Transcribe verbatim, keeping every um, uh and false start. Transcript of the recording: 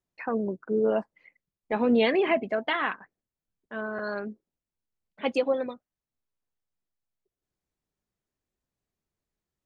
唱过歌，然后年龄还比较大。嗯、他结婚了吗？